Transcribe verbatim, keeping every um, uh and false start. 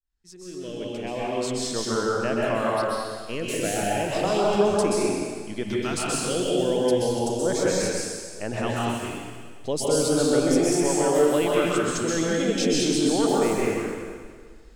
Low in calories, sugar, net carbs, and fat, and high in protein. You get the best of both worlds, both delicious and healthy. Plus, there's an amazing assortment of flavors. Which one are you going to choose as your favorite?